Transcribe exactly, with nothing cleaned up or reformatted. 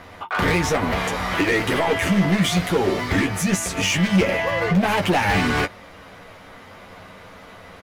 présente le Grand Cru musicaux le dix juillet. Madland.